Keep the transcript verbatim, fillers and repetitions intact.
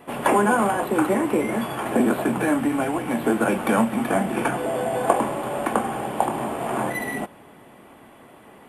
We're not allowed to interrogate her. Then you'll sit there and be my witness as I don't interrogate her.